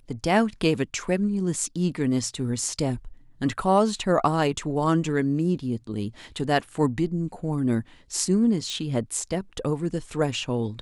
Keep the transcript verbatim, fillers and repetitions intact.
The doubt gave a tremulous eagerness to her step, and caused her eye to wander immediately to that forbidden corner soon as she had stepped over the threshold.